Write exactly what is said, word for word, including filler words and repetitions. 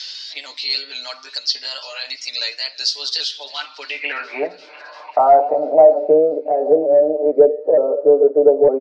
you know, K L will not be considered or anything like that. This was just for one particular game. Uh, things might change as in when we get uh, closer to the World